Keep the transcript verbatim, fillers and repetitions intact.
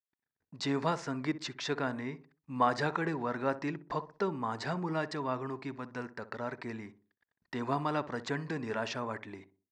जेव्हा संगीत शिक्षकाने माझ्याकडे वर्गातील फक्त माझ्या मुलाच्या वागणुकीबद्दल तक्रार केली, तेव्हा मला प्रचंड निराशा वाटली.